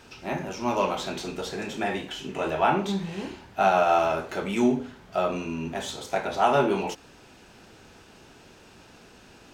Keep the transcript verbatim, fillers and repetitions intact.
És una dona sense antecedents mèdics rellevants, que viu, està casada, viu amb els